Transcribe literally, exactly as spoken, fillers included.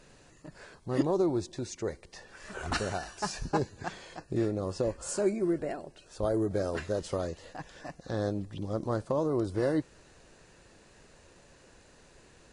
My mother was too strict, perhaps. You know, so. So you rebelled. So I rebelled, that's right. And my, my father was very